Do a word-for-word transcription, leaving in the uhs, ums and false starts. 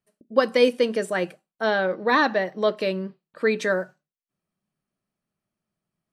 what they think is like a rabbit looking creature